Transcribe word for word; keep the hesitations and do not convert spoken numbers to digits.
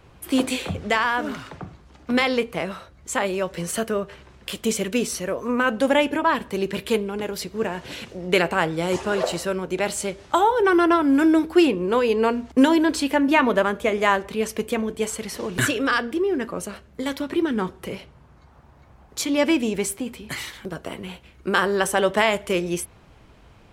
Titi, da Mel e Teo. Sai, ho pensato che ti servissero, ma dovrei provarteli perché non ero sicura della taglia e poi ci sono diverse... Oh, no, no, no, no non qui, noi non, noi non ci cambiamo davanti agli altri, aspettiamo di essere soli. Sì, ma dimmi una cosa, la tua prima notte, ce li avevi i vestiti? Va bene, ma la salopette e gli...